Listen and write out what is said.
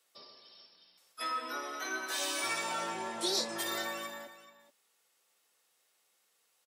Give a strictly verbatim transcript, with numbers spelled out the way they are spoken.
D